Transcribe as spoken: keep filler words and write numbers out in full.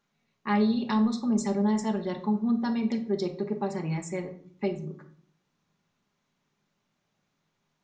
Ahí ambos comenzaron a desarrollar conjuntamente el proyecto que pasaría a ser Facebook.